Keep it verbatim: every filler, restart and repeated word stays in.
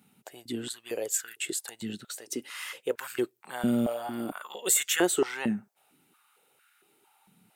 ты идешь забирать свою чистую одежду. Кстати, я помню, сейчас уже